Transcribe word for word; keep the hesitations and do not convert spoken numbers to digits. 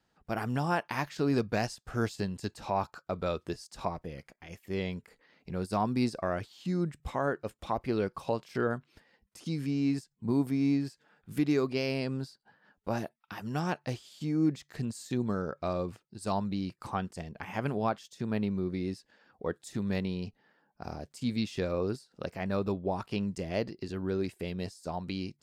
but I'm not actually the best person to talk about this topic. I think, you know, zombies are a huge part of popular culture, T Vs, movies, video games, but I'm not a huge consumer of zombie content. I haven't watched too many movies or too many uh, T V shows. Like, I know The Walking Dead is a really famous zombie